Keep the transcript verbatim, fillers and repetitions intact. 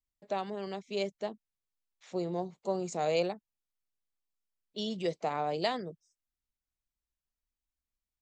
estábamos en una fiesta, fuimos con Isabela y yo estaba bailando.